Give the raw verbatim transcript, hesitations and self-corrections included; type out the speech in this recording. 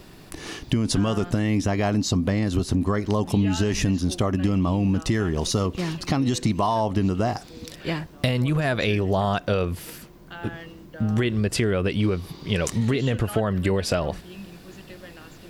doing some uh, other things. I got in some bands with some great local musicians and started doing my own material. So yeah. it's kind of just evolved into that. Yeah. And you have a lot of written material that you have, you know, written and performed yourself.